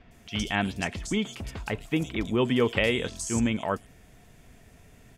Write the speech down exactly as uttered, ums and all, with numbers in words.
G Ms next week. I think it will be okay, assuming our